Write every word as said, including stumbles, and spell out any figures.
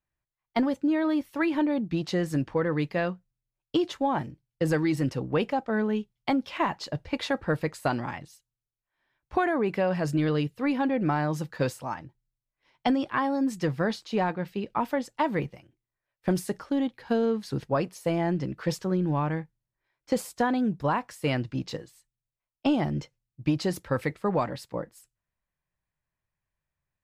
And with nearly three hundred beaches in Puerto Rico, each one is a reason to wake up early and catch a picture-perfect sunrise. Puerto Rico has nearly three hundred miles of coastline, and the island's diverse geography offers everything from secluded coves with white sand and crystalline water to stunning black sand beaches and beaches perfect for water sports.